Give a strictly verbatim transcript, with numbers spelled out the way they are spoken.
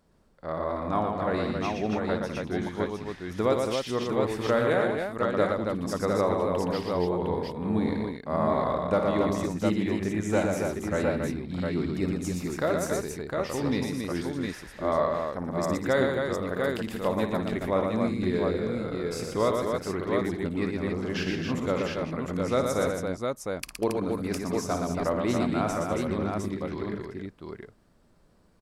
на Украине, чего мы хотим. То есть вот двадцать четвёртого февраля, когда Путин сказал о том, что мы добьемся демилитаризации Украины и ее денацификации, прошел месяц, прошел месяц. Там возникают, возникают какие-то вполне там прикладные ситуации, которые требуют немедленного разрешения. Ну, скажем, организация органов местного самоуправления на освобожденных территориях.